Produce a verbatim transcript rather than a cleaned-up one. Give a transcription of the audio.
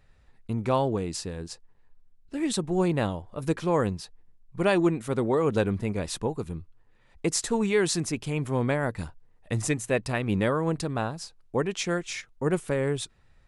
In Galway says, "There is a boy now, of the Clorans, but I wouldn't for the world let him think I spoke of him. It's two years since he came from America, and since that time he never went to Mass, or to church, or to fairs,